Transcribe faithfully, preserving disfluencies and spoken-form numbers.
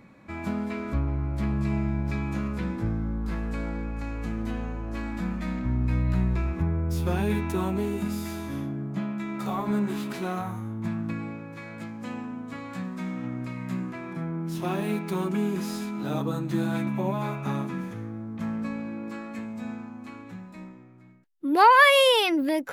Zwei Dummies kommen nicht klar. Zwei Dummies labern dir ein Ohr ab. Moin, willkommen.